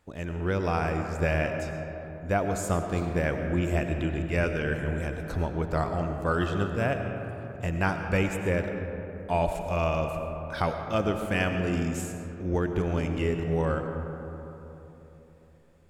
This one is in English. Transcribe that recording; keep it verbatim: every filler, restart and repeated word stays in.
and realized that that was something that we had to do together, and we had to come up with our own version of that and not base that off of how other families were doing it or